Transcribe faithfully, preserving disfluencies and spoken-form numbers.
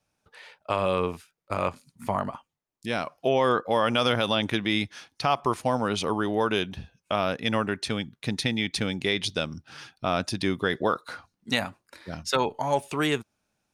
of uh, pharma. Yeah. Or, or another headline could be top performers are rewarded uh, in order to in- continue to engage them uh, to do great work. Yeah. yeah. So all three of